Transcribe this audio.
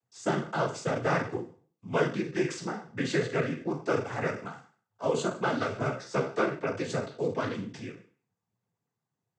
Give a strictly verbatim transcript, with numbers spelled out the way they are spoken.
सन् अफ सरदारको मल्टिप्लेक्समा विशेष गरी उत्तर भारतमा औसतमा लगभग सत्तर प्रतिशत ओपनिङ थियो।